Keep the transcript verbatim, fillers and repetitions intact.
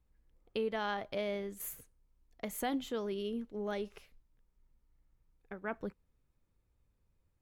Ada is essentially like a replica.